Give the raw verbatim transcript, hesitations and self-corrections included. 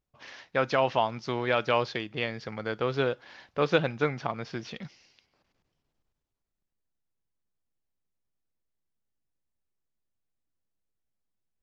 要交房租、要交水电什么的，都是都是很正常的事情。